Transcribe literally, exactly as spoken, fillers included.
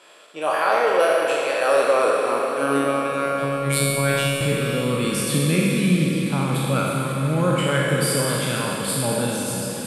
You know, how you're leveraging an Alibaba uh, Alibaba e-commerce supply chain capabilities to make the e-commerce platform more attractive selling channel for small businesses.